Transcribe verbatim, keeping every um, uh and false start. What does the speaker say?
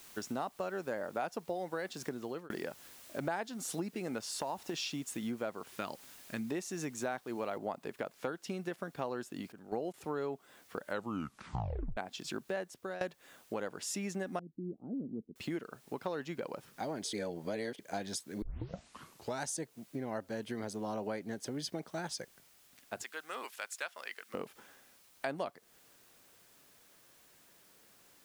There's not butter there. That's what Boll and Branch is going to deliver to you. Imagine sleeping in the softest sheets that you've ever felt. And this is exactly what I want. They've got thirteen different colors that you can roll through for every matches your bedspread, whatever season it might be. I went with the pewter. What color did you go with? I went teal, but I just classic. You know, our bedroom has a lot of white in it, so we just went classic. That's a good move. That's definitely a good move. And look,